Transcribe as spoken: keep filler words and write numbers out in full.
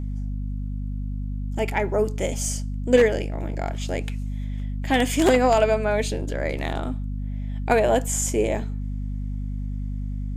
like I wrote this. Literally, oh my gosh, like, kind of feeling a lot of emotions right now. Okay, let's see.